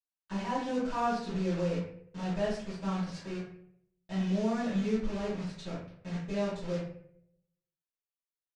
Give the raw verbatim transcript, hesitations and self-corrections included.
I had no cause to be awake, my best was gone to sleep, and morn a new politeness took, and failed to wake